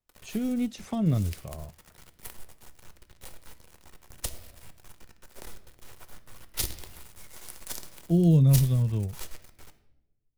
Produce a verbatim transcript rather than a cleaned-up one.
中日ファンなんですか？おお、なるほどなるほど。